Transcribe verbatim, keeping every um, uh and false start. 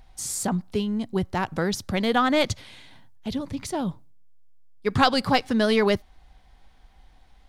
something with that verse printed on it? I don't think so. You're probably quite familiar with